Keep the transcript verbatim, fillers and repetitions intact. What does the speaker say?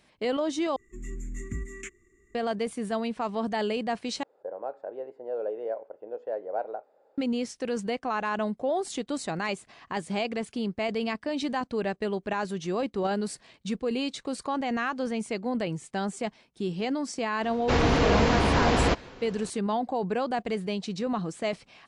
elogiou pela decisão em favor da lei da ficha. Pero Max había diseñado la idea ofreciéndose a llevarla. Ministros declararam constitucionais as regras que impedem a candidatura pelo prazo de oito anos de políticos condenados em segunda instância que renunciaram ou foram cassados. Pedro Simão cobrou da presidente Dilma Rousseff